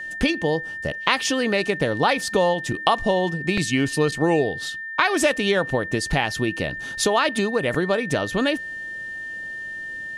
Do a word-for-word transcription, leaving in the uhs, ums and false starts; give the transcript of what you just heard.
People that actually make it their life's goal to uphold these useless rules. I was at the airport this past weekend, so I do what everybody does when they